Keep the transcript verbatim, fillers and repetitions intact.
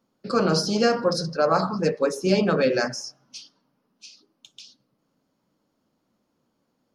Es conocida por sus trabajos de poesía y novelas.